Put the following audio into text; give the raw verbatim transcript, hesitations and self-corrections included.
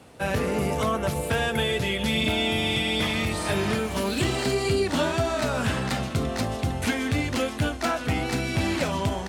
En a fait des délices. Elle le rend libre, plus libre qu'un papillon.